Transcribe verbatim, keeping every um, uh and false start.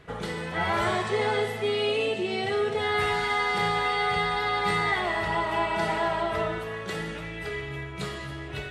I just need you now.